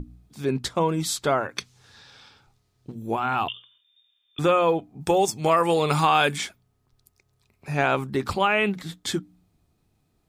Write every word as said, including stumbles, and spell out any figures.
than Tony Stark. Wow. Though both Marvel and Hodge have declined to